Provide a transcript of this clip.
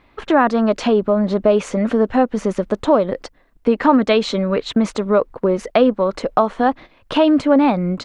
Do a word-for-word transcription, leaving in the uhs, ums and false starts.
After adding a table and a basin for the purposes of the toilet, the accommodation which Mister Rook was able to offer came to an end,